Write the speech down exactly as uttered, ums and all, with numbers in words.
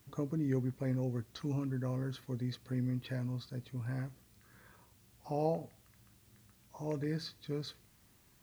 company, you'll be paying over two hundred dollars for these premium channels that you have. All, all this just